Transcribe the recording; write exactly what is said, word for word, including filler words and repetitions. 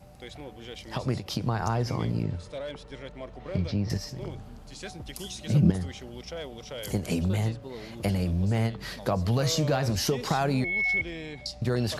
Help me to keep my eyes on you. In Jesus' name. Amen. And amen. And amen. God bless you guys. I'm so proud of you during this.